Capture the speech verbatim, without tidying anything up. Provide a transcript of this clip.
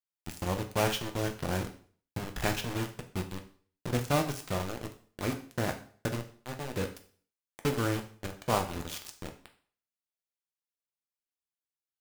I saw the flashing black light and the patching of the people, and I saw the scarlet with white strap cutting over the lips, quivering and throbbing as she spoke.